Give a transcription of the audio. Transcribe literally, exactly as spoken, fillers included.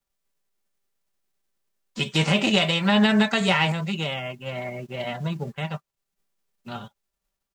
chị chị thấy cái gà đen nó nó nó có dài hơn cái gà gà gà mấy vùng khác không? Ờ.